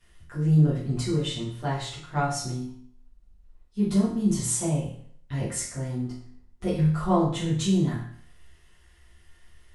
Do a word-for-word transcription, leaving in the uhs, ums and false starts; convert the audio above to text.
gleam of intuition flashed across me. "You don't mean to say," I exclaimed, "that you're called Georgina?"